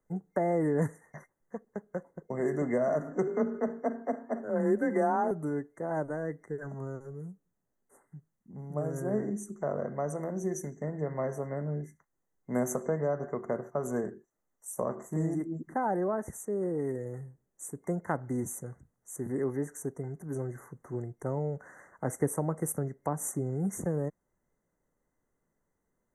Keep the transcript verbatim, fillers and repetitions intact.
Império. O rei do gado. O rei do gado. Caraca, mano. Mas é. é isso, cara. É mais ou menos isso, entende? É mais ou menos nessa pegada que eu quero fazer. Só que. Entendi. Cara, eu acho que você, você tem cabeça. Você vê, eu vejo que você tem muita visão de futuro. Então, acho que é só uma questão de paciência, né?